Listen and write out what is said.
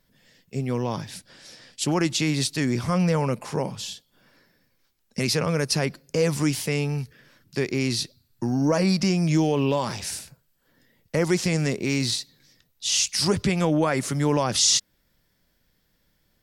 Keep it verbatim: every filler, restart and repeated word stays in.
in your life. So what did Jesus do? He hung there on a cross. And he said, I'm going to take everything that is raiding your life, everything that is stripping away from your life,